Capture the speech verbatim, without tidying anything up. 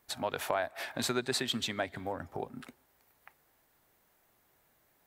to modify it. And so the decisions you make are more important.